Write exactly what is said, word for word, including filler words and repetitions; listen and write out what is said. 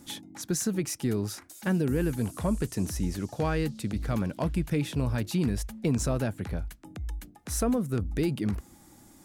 knowledge, specific skills, and the relevant competencies required to become an occupational hygienist in South Africa. Some of the big